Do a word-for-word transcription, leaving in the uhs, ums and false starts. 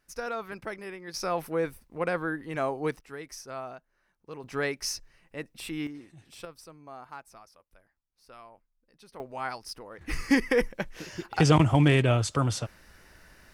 instead of impregnating herself with whatever, you know, with Drake's, uh, little Drake's, it, she shoved some uh, hot sauce up there. So it's just a wild story. His own homemade uh, spermicide.